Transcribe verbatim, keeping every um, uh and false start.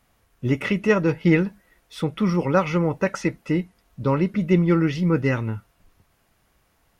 Les critères de Hill sont toujours largement acceptés dans l'épidémiologie moderne.